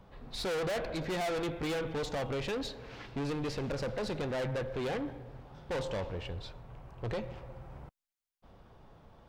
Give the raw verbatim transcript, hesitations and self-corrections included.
so that if you have any pre and post operations using these interceptors, you can write that pre and post operations. Okay.